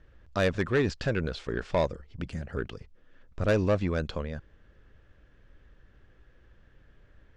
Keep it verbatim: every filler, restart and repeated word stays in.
"I have the greatest tenderness for your father," he began hurriedly, "but I love you, Antonia."